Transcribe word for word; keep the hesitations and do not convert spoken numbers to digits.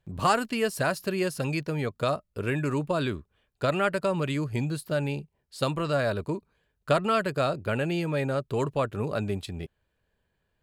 భారతీయ శాస్త్రీయ సంగీతం యొక్క రెండు రూపాలు కర్ణాటక మరియు హిందుస్తానీ సంప్రదాయాలకు కర్ణాటక గణనీయమైన తోడ్పాటును అందించింది.